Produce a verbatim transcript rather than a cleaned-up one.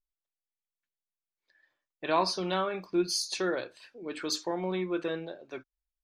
It also now includes Turriff, which was formerly within the